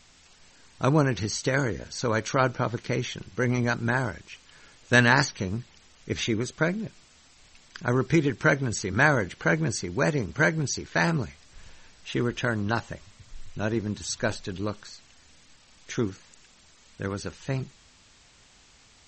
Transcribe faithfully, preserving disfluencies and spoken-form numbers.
I wanted hysteria, so I tried provocation, bringing up marriage, then asking if she was pregnant. I repeated pregnancy, marriage, pregnancy, wedding, pregnancy, family. She returned nothing, not even disgusted looks. Truth, there was a faint